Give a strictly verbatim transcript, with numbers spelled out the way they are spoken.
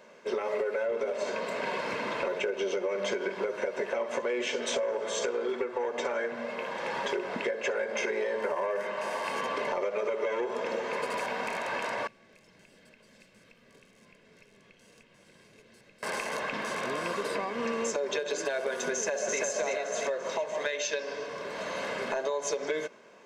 Longer now that our judges are going to look at the confirmation, so still a little bit more time to get your entry in or have another go. So judges now going to assess these steps for confirmation and also move.